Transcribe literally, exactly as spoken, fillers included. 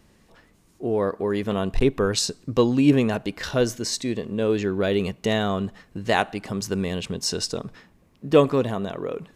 or or even on paper, believing that because the student knows you're writing it down, that becomes the management system. Don't go down that road.